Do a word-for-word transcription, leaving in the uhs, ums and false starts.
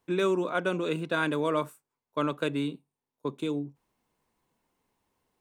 lewru adandu e hitande wolof kono kadi ko kewu